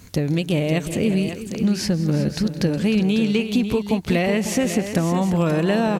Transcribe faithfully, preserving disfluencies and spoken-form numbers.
mégahertz. Et oui, nous sommes toutes réunies, l'équipe au complet, c'est septembre, l'heure